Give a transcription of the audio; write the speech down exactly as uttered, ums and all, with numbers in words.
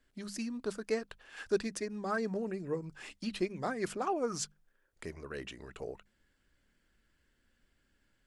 You seem to forget that it's in my morning room, eating my flowers," came the raging retort.